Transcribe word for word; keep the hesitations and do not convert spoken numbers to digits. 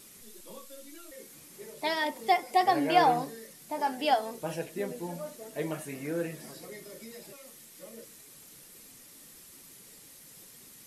Está, está, está cambiado. Está cambiado. Pasa el tiempo, hay más seguidores.